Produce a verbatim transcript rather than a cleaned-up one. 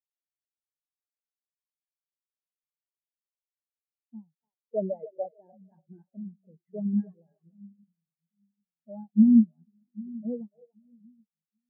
ค่ะส่วนใหญ่จะจะกลับมาก็มาคือช่วงหน้าร้อนเพราะว่าหน้าหนาวไม่ไหว